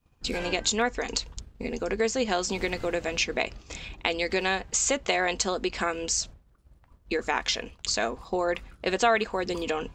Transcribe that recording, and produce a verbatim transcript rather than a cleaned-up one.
So you're going to get to Northrend. You're going to go to Grizzly Hills, and you're going to go to Venture Bay. And you're going to sit there until it becomes your faction. So Horde. If it's already Horde, then you don't